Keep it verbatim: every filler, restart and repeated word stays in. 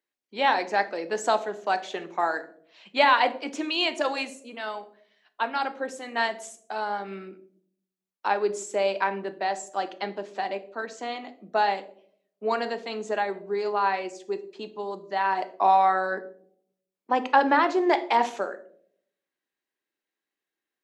Yeah, exactly. The self-reflection part. Yeah, I, it, to me, it's always, you know, I'm not a person that's, um, I would say I'm the best, like, empathetic person, but one of the things that I realized with people that are like, imagine the effort